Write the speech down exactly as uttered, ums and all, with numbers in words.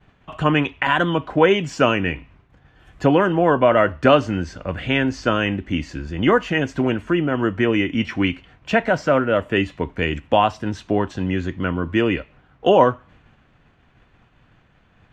upcoming Adam McQuaid signing. To learn more about our dozens of hand-signed pieces and your chance to win free memorabilia each week, check us out at our Facebook page, Boston Sports and Music Memorabilia. Or